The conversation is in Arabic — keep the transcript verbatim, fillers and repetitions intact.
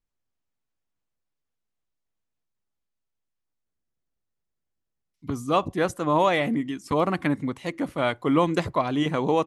بالضبط يا اسطى، ما هو يعني ج صورنا كانت مضحكة، فكلّهم ضحكوا عليها، وهو